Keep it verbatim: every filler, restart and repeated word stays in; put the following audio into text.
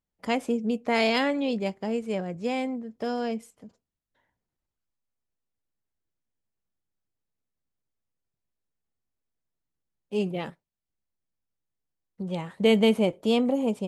Casi es mitad de año y ya casi se va yendo todo esto. Y ya, ya. Desde septiembre se